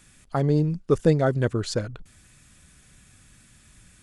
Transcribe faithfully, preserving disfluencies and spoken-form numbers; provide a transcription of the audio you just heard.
I mean, the thing I've never said.